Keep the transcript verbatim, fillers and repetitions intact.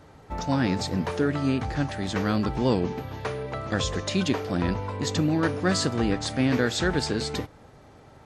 clients in thirty-eight countries around the globe. Our strategic plan is to more aggressively expand our services to